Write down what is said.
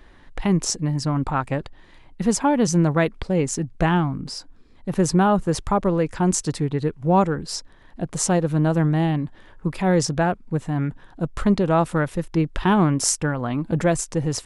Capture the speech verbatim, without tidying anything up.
pence in his own pocket, if his heart is in the right place, it bounds. If his mouth is properly constituted, it waters at the sight of another man who carries about with him a printed offer of fifty pounds sterling addressed to his